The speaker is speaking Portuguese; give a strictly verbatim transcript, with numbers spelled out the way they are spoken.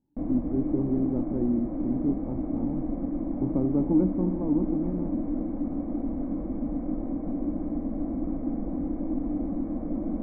Tem que organizar pra ir sempre eu passar, por causa da conversão do valor também, né?